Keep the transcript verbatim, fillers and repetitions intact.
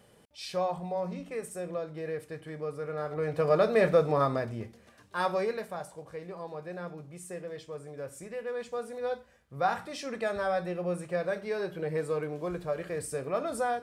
شاه ماهی که استقلال گرفته توی بازار نقل و انتقالات مهرداد محمدیه. اوایل فصل خب خیلی آماده نبود، بیست دقیقه بهش بازی میداد، سی دقیقه بهش بازی میداد. وقتی شروع کرد نود دقیقه بازی کردن که یادتونه هزارمین گل تاریخ استقلال رو زد